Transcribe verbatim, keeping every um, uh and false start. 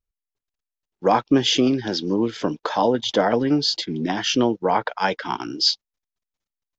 Rock Machine has moved from college darlings to national rock icons.